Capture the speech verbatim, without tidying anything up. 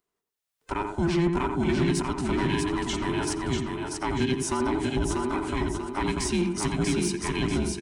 Прохожие проходили спотворили скучные раскрытия. Алексей, Алексей, Алексей, Алексей, Алексей.